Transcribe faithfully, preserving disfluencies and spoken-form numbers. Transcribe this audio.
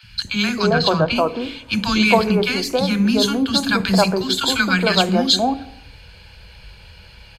λέγοντας ότι οι πολυεθνικές γεμίζουν τους τραπεζικούς τους λογαριασμούς